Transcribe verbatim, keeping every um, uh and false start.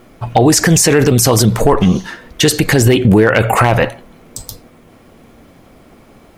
always consider themselves important just because they wear a cravat.